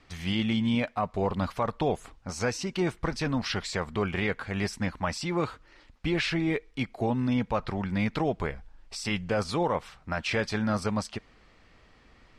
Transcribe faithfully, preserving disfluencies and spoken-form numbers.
Две линии опорных фортов, засеки в протянувшихся вдоль рек лесных массивах, пешие и конные патрульные тропы, сеть дозоров на тщательно замаскированных